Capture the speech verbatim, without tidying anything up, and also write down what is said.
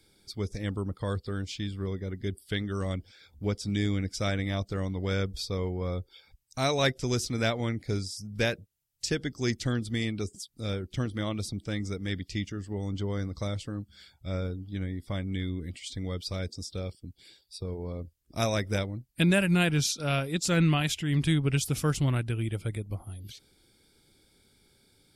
with Amber MacArthur, and she's really got a good finger on what's new and exciting out there on the web. So uh, I like to listen to that one because that typically turns me into uh, turns me on to some things that maybe teachers will enjoy in the classroom. Uh, you know, you find new interesting websites and stuff, and so uh, I like that one. And Net at Night is uh, it's on my stream too, but it's the first one I delete if I get behind.